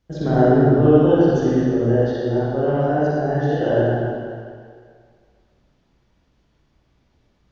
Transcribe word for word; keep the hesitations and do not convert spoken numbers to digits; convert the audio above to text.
پس معلومه کار خودتو چک کن بچه، من خودم خط کنم چقدر